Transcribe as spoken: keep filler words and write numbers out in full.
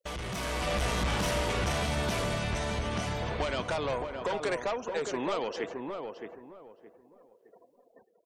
Bueno, Carlos, Concrete House es un nuevo, sí.